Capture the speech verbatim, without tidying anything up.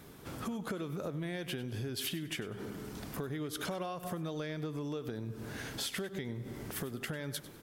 Who could have imagined his future? For he was cut off from the land of the living, stricken for the transgression.